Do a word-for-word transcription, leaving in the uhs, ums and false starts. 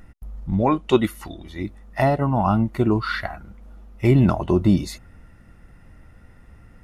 Molto diffusi erano anche lo Shen e il nodo di Easy.